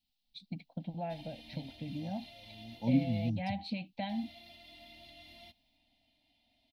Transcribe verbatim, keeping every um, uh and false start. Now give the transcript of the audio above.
İşte dedikodular da çok dönüyor. Onu Ee, gerçekten